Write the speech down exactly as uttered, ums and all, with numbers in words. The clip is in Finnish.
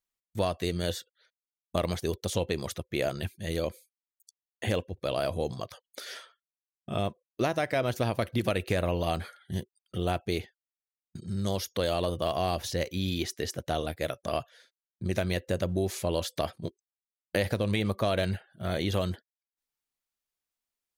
vaatii myös varmasti uutta sopimusta pian, niin ei ole helppo pelaaja hommata. Lähdetään käymään vähän vaikka divari kerrallaan läpi nostoja, aloitetaan A F C Eastistä tällä kertaa. Mitä mietteitä Buffalosta? Ehkä tuon viime kauden ison